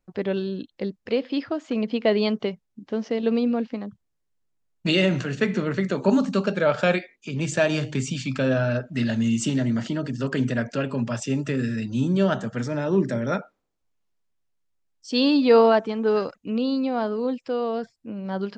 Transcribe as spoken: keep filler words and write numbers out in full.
pero el, el prefijo significa diente, entonces es lo mismo al final. Bien, perfecto, perfecto. ¿Cómo te toca trabajar en esa área específica de, de la medicina? Me imagino que te toca interactuar con pacientes desde niño hasta persona adulta, ¿verdad? Sí, yo atiendo niños, adultos, mm, adultos